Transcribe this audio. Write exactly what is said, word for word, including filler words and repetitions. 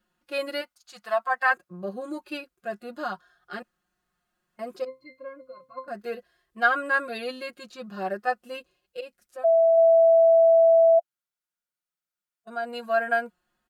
केंद्रीत चित्रपटांत बहुमुखी प्रतिभा आनी हांचें चित्रण करपा खातीर नामना मेळिल्ली तिची भारतांतली एक चड वर्णन